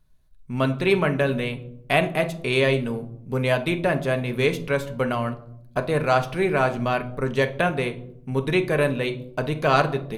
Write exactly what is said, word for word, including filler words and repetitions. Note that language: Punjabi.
ਮੰਤਰੀ ਮੰਡਲ ਨੇ ਐੱਨ ਐੱਚ ਏ ਆਈ ਨੂੰ ਬੁਨਿਆਦੀ ਢਾਂਚਾ ਨਿਵੇਸ਼ ਟਰੱਸਟ ਬਣਾਉਣ ਅਤੇ ਰਾਸ਼ਟਰੀ ਰਾਜਮਾਰਗ ਪ੍ਰੋਜੈਕਟਾਂ ਦੇ ਮੁਦਰੀਕਰਨ ਲਈ ਅਧਿਕਾਰ ਦਿੱਤੇ।